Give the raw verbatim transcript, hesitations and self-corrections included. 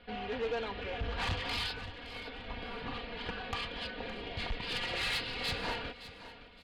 Desliga não, pô.